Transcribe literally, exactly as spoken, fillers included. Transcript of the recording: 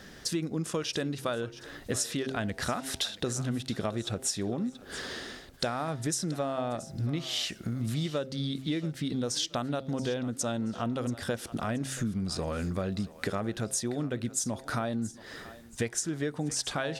Deswegen unvollständig, weil es fehlt eine Kraft, das ist nämlich die Gravitation. Da wissen wir nicht, wie wir die irgendwie in das Standardmodell mit seinen anderen Kräften einfügen sollen, weil die Gravitation, da gibt es noch kein Wechselwirkungsteilchen.